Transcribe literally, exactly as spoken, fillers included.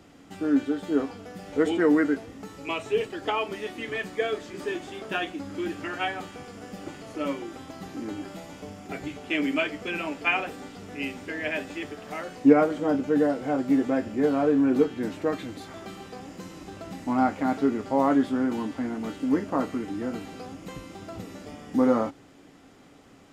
Cruise, they're still, they're well, still with it. My sister called me just a few minutes ago. She said she'd take it and put it in her house. So, mm. I can, can we maybe put it on a pallet and figure out how to ship it to her? Yeah, I just wanted to figure out how to get it back together. I didn't really look at the instructions when I kind of took it apart. I just really wasn't paying that much. We can probably put it together. But, uh,